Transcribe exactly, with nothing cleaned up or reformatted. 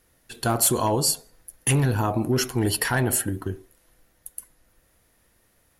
dazu aus: Engel haben ursprünglich keine Flügel.